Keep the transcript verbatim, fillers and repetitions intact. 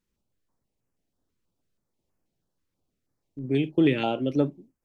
बिल्कुल यार, मतलब